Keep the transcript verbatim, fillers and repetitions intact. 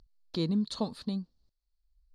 gennemtrumfning